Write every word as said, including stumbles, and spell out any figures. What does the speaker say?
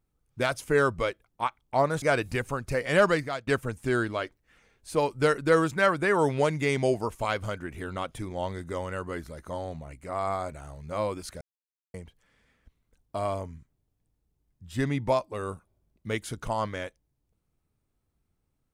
That's fair, but I honestly got a different take, and everybody's got a different theory. Like, so there, there was never. They were one game over five hundred here not too long ago, and everybody's like, "Oh my God, I don't know this guy." Games. Um, Jimmy Butler makes a comment